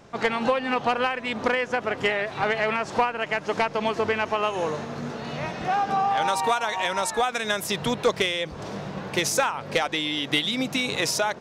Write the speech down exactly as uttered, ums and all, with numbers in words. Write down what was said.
Che non vogliono parlare di impresa perché è una squadra che ha giocato molto bene a pallavolo. È una squadra, è una squadra innanzitutto che, che sa che ha dei, dei limiti e sa